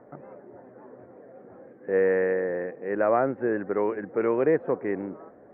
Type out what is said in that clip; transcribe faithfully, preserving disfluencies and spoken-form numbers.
eh, el avance del pro, el progreso que